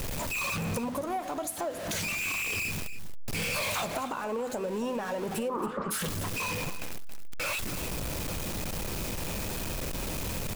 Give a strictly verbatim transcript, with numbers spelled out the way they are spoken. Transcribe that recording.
المكرونه يعتبر استوت، حطها بقى على مية وتمانين على ميتين.